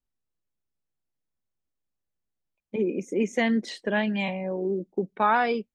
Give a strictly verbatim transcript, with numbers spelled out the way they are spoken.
E Isso, isso é muito estranho, é o, que o pai